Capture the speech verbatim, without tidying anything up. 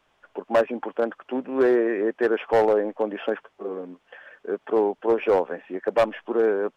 porque mais importante que tudo é, é ter a escola em condições para, para, para os jovens, e acabamos por,